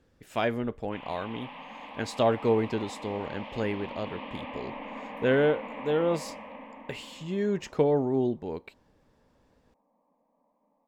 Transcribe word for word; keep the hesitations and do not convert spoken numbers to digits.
a five hundred point army and start going to the store and play with other people. There, there was a huge core rule book.